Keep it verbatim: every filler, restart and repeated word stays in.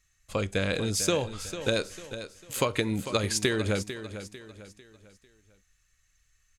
like that, and it's still that fucking like stereotype.